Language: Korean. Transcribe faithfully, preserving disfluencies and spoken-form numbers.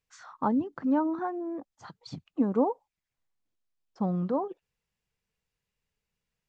아니 그냥 한 삼십 유로 정도?